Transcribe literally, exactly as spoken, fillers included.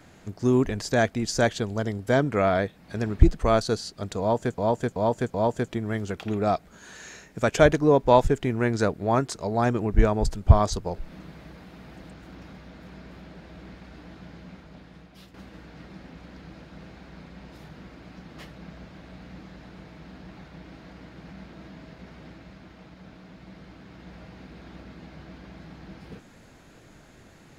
glued and stacked each section, letting them dry, and then repeat the process until all, all, all, all fifteen rings are glued up. If I tried to glue up all fifteen rings at once, alignment would be almost impossible.